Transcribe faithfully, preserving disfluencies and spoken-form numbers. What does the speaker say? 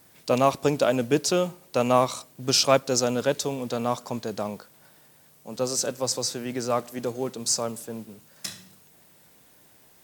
Danach bringt er eine Bitte, danach beschreibt er seine Rettung und danach kommt der Dank. Und das ist etwas, was wir, wie gesagt, wiederholt im Psalm finden.